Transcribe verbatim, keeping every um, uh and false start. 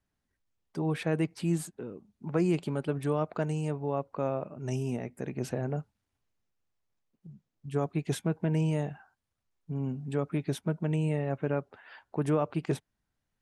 तो शायद एक चीज अ, वही है कि मतलब जो आपका नहीं है वो आपका नहीं है, एक तरीके से, है ना। जो आपकी किस्मत में नहीं है। हम्म जो आपकी किस्मत में नहीं है, या फिर आप को जो आपकी किस्मत